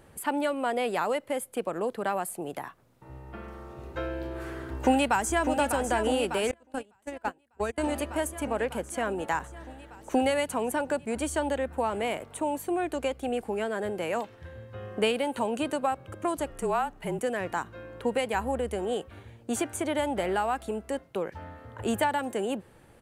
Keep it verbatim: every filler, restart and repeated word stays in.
삼 년 만에 야외 페스티벌로 돌아왔습니다. 국립아시아문화전당이 내일부터 이틀간 월드뮤직 페스티벌을 개최합니다. 국내외 정상급 뮤지션들을 포함해 총 스물두 개 팀이 공연하는데요. 내일은 덩기드밥 프로젝트와 밴드날다, 도벳 야호르 등이, 이십칠 일엔 넬라와 김뜻돌, 이자람 등이